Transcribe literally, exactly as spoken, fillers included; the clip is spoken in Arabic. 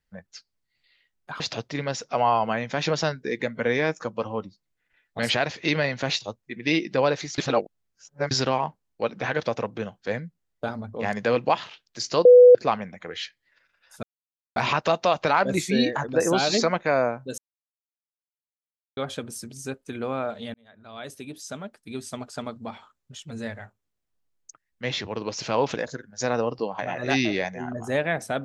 عايز تحط لي مثلا ما, ما ينفعش مثلا جمبريات تكبرها لي. ما مش حصل. عارف ايه، ما ينفعش تحط ليه ده ولا في في الاول. ده مش زراعه ولا دي حاجه بتاعت ربنا، فاهم؟ فاهمك اه. يعني ده البحر تصطاد يطلع منك يا باشا. حتى تلعب لي بس فيه هتلاقي بس بص عارف، السمكه. بس وحشة، بس بالذات اللي هو يعني لو عايز تجيب السمك تجيب السمك سمك بحر مش مزارع. ماشي برضه، بس في الاول وفي الاخر المزارع ده برضه ما يعني لا، ايه يعني. المزارع ساعات